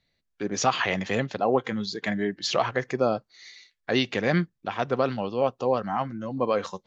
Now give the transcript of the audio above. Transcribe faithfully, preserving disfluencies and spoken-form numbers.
صح يعني فاهم. في الاول كانوا ز- كانوا بيسرقوا حاجات كده اي كلام، لحد بقى الموضوع اتطور معاهم ان هم بقى يخططوا